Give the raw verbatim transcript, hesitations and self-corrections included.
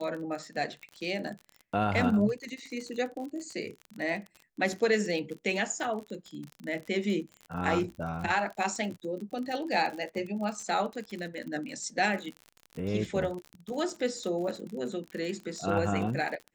mora numa cidade pequena, é Aham. muito difícil de acontecer, né? Mas, por exemplo, tem assalto aqui, né? Teve, Ah, aí tá. para, passa em todo quanto é lugar, né? Teve um assalto aqui na, minha- na minha cidade que Eita. foram duas pessoas, duas ou três pessoas Aham. entraram.